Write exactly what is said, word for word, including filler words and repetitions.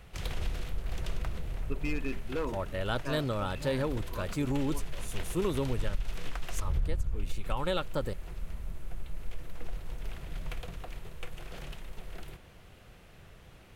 हॉटेलांतल्या नळाच्या ह्या उदकाची रूच सोंसूं नजो म्हज्यान. सामकेंच हळशिकावणें लागता तें.